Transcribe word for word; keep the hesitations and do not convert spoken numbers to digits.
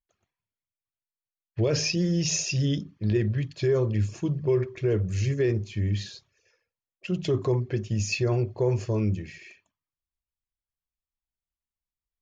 Voici ici les buteurs du Football Club Juventus, toutes compétitions confondues.